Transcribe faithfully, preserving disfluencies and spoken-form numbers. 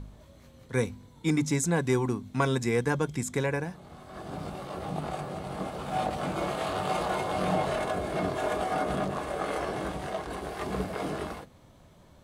రే, ఇన్ని చేసిన ఆ దేవుడు మనల్ని జయదాబాకి తీసుకెళ్లాడారా?